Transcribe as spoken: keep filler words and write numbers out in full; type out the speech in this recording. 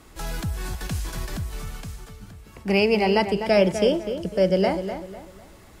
Gravy நல்லா திக்காயிடுச்சு. இப்போ இதில்